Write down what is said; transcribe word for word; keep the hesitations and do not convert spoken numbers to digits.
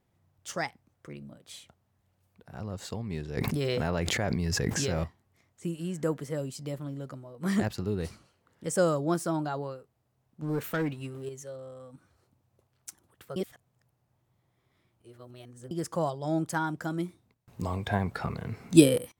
trap, pretty much. I love soul music. Yeah. And I like trap music, yeah. so. See, he's dope as hell. You should definitely look him up. Absolutely. It's uh, one song I would refer to you is, uh, what the fuck is it? Oh, man, it's called Long Time Coming. Long Time Coming. Yeah.